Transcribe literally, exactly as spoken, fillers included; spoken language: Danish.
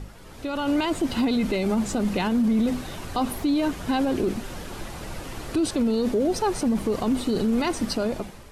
Det var der en masse dejlige damer, som gerne ville, og fire har valgt ud. Du skal møde Rosa, som har fået omsyet en masse tøj op.